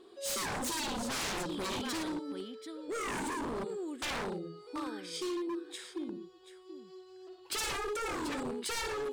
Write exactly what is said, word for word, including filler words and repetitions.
上见下回舟，误入化身处。争渡争